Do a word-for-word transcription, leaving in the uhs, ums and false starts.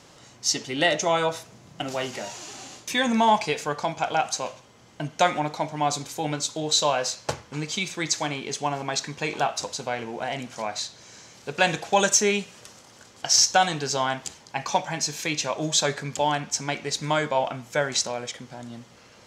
Simply let it dry off and away you go. If you're in the market for a compact laptop and don't want to compromise on performance or size, then the Q three twenty is one of the most complete laptops available at any price. The blend of quality, a stunning design and comprehensive feature also combine to make this mobile and very stylish companion.